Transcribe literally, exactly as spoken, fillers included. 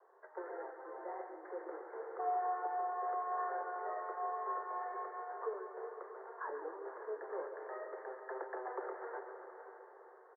Alonso Torres.